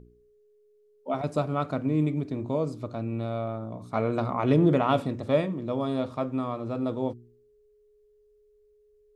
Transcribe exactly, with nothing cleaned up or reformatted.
واحد صاحبي معاه كارنيه نجمة إنقاذ، فكان آه، عل- علمني بالعافية، أنت فاهم اللي هو خدنا نزلنا جوه.